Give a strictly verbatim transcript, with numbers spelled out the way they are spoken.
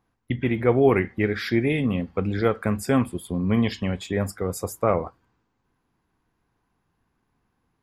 И переговоры и расширение подлежат консенсусу нынешнего членского состава.